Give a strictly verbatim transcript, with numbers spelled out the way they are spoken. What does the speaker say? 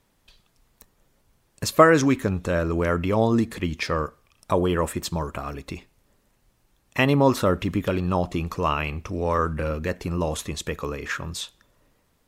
As far as we can tell, we are the only creature aware of its mortality. Animals are typically not inclined toward uh, getting lost in speculations.